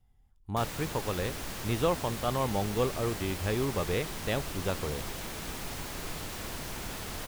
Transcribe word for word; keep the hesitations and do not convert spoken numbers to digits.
মাতৃসকলে নিজৰ সন্তানৰ মংগল আৰু দীৰ্ঘায়ুৰ বাবে তেওঁক পূজা কৰে।